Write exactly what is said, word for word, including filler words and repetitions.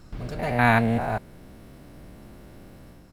มันก็แต่งงาน